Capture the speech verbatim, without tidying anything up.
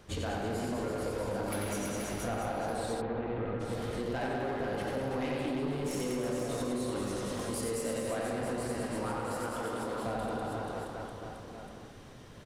Tiradentes sobre o seu comportamento, trabalhar sobre o detalhe importante, como é que eu recebo essas soluções? Você recebe quarenta por cento no ar, na sua